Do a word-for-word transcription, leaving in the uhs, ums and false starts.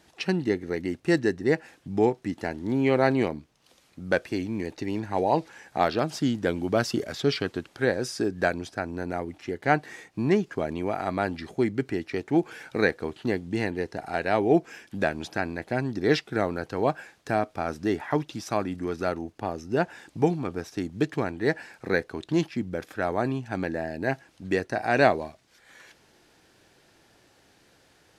چەندێک ڕێگەی پێدەدرێ بۆ پیتانی یۆرانیۆم. بە پێی نوێترین هەواڵ ئاژانسی دەنگوباسی ئەسۆشێتد پرێس دانوستانە ناوچیەکان نەیتوانیوە ئامانجی خۆی بپێچێت و ڕێکەوتنێک بهێنرێتە ئاراوە و دانوستانەکان درێژ کراونەتەوە تا پازدەی حوتی ساڵی دوو هەزار و پانزدە بەو مەبەستەی بتوانرێ ڕێکەوتنێکی بەرفراوانی هەمەلایەنە بێتە ئاراوە.